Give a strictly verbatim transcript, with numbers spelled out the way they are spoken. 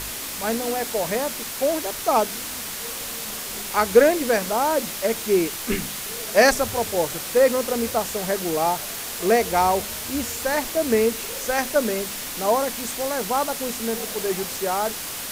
mas não é correto com os deputados. A grande verdade é que essa proposta teve uma tramitação regular, legal, e certamente, certamente, na hora que isso for levado a conhecimento do Poder Judiciário,